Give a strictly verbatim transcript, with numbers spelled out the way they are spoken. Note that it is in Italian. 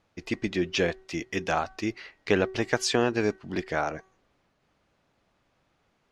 i tipi di oggetti e dati che l'applicazione deve pubblicare.